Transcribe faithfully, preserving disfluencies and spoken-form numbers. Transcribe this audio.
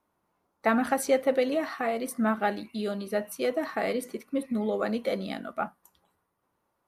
დამახასიათებელია ჰაერის მაღალი იონიზაცია და ჰაერის თითქმის ნულოვანი ტენიანობა.